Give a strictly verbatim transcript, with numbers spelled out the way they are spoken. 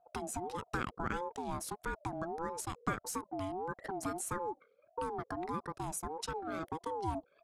Cảnh sống hiện tại của anh thì xuất phát từ mong muốn sẽ tạo dựng nên một không gian sống nơi mà con người có thể sống chan hòa với thiên nhiên